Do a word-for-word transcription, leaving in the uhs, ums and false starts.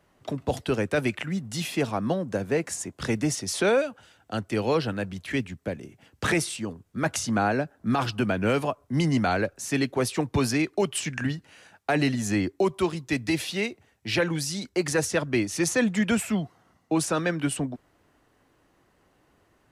comporterait avec lui différemment d'avec ses prédécesseurs, interroge un habitué du palais. Pression maximale, marge de manœuvre minimale. C'est l'équation posée au-dessus de lui à l'Élysée. Autorité défiée, jalousie exacerbée. C'est celle du dessous, au sein même de son gouvernement.